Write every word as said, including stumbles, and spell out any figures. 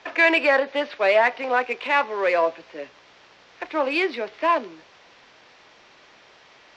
Going to get it this way, acting like a cavalry officer. After all, he is your son.